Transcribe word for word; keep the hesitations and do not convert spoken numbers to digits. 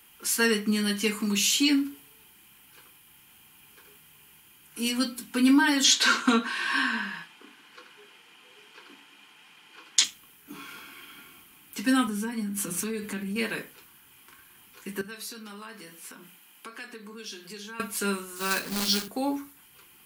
ставят не на тех мужчин. И вот понимают, что тебе надо заняться своей карьерой, и тогда все наладится. Пока ты будешь держаться за мужиков,